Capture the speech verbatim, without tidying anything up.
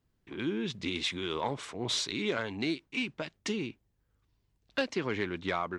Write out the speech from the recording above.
des yeux enfoncés, un nez épaté. Interrogez le diable.